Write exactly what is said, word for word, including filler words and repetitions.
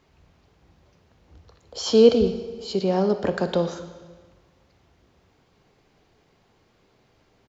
серии сериала про котов